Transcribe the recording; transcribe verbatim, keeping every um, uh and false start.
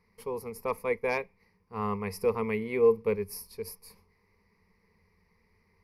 commercials and stuff like that. Um, I still have my yield, but it's just